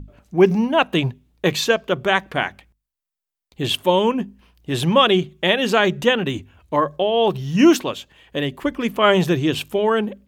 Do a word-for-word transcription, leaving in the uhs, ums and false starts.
with nothing except a backpack. His phone, his money, and his identity are all useless, and he quickly finds that he is foreign